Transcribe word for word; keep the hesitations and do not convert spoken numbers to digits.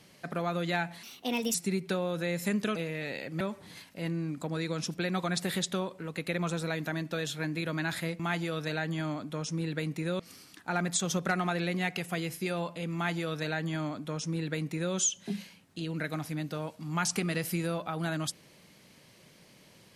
aprobado ya en el distrito de Centro. Eh, en, como digo, en su pleno, con este gesto lo que queremos desde el Ayuntamiento es rendir homenaje en mayo del año dos mil veintidós a la mezzosoprano madrileña que falleció en mayo del año dos mil veintidós y un reconocimiento más que merecido a una de nuestras